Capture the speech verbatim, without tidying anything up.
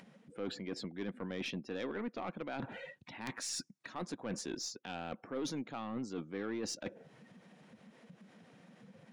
folks can get some good information today. We're going to be talking about tax consequences, uh, pros and cons of various